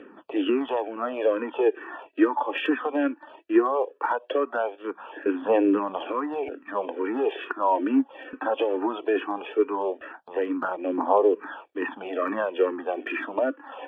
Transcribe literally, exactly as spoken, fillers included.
دیگه این جوانای ایرانی که یا کشته شدن یا حتی در زندانهای جمهوری اسلامی تجاوز بهشان شد و, و این برنامه ها رو به اسم ایرانی انجام میدن پیش اومد،